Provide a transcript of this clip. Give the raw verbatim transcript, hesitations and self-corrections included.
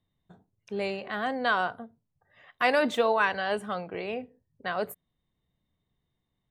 Leanna. I know Joanna is hungry. Now it's